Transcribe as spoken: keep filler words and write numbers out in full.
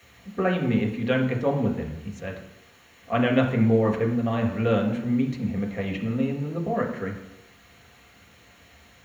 "Blame me if you don't get on with him," he said. "I know nothing more of him than I have learned from meeting him occasionally in the laboratory."